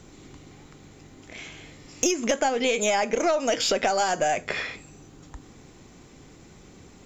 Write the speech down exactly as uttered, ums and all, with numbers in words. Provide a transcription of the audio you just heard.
Изготовление огромных шоколадок.